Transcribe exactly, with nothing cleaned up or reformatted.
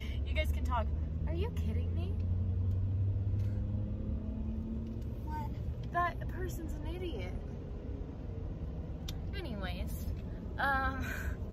You guys can talk. Are you kidding me? What? That person's an idiot. Anyways, um...